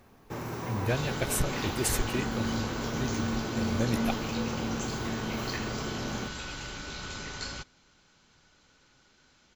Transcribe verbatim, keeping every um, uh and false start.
Une dernière personne est décédée dans une coulée de boue dans le même état.